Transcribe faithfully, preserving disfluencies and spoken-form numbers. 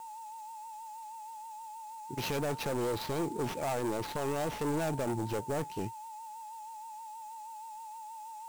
Bir şeyler çalıyorsun, aynen. Sonra seni nereden bulacaklar ki?